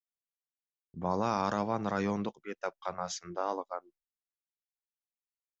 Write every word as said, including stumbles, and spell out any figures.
Бала Араван райондук бейтапканасында алган.